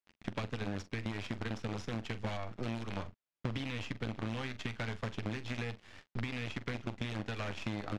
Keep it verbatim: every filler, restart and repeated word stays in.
și poate ne sperie și vrem să lăsăm ceva în urmă. Bine și pentru noi, cei care facem legile, bine și pentru clientela și